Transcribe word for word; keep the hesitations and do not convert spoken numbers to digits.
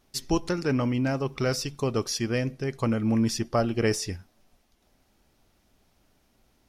Disputa el denominado Clásico de Occidente con el Municipal Grecia.